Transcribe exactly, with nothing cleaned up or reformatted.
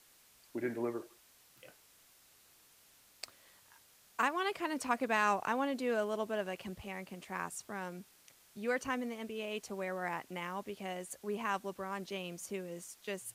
we didn't deliver. I want to kind of talk about, I want to do a little bit of a compare and contrast from your time in the N B A to where we're at now, because we have LeBron James, who is just